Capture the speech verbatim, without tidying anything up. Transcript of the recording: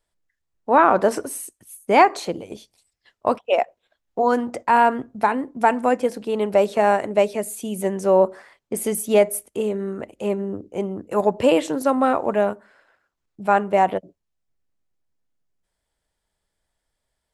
Wow, das ist sehr chillig. Okay. Und ähm, wann, wann wollt ihr so gehen? In welcher, in welcher Season? So, ist es jetzt im, im, im europäischen Sommer oder wann wäre das?